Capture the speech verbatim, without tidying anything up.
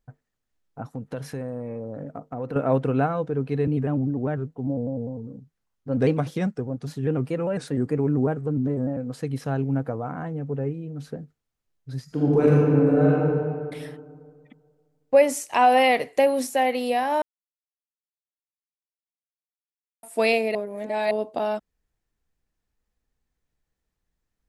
a juntarse a, a otro, a otro lado, pero quieren ir a un lugar como donde hay más gente, pues entonces yo no quiero eso, yo quiero un lugar donde, no sé, quizás alguna cabaña por ahí, no sé. No sé si tú me puedes recomendar algo. Pues a ver, ¿te gustaría afuera, por una Europa?